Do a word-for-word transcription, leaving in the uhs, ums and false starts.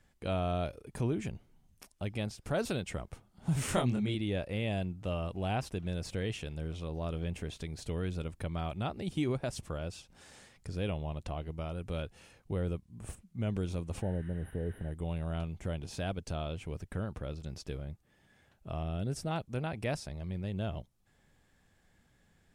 uh, collusion against President Trump from the media and the last administration. There's a lot of interesting stories that have come out, not in the U S press, because they don't want to talk about it, but where the f- members of the former administration are going around trying to sabotage what the current president's doing. Uh, and it's not, they're not guessing. I mean, they know.